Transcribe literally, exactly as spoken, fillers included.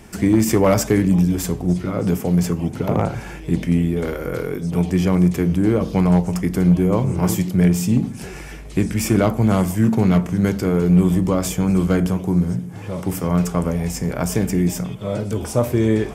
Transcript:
C'est voilà ce qu'a eu l'idée de ce groupe-là, de former ce groupe-là. Ouais. Et puis, euh, donc déjà on était deux, après on a rencontré Thunder, mmh. ensuite Melcy. Et puis c'est là qu'on a vu qu'on a pu mettre euh, nos vibrations, nos vibes en commun pour faire un travail assez, assez intéressant. Ouais, donc ça fait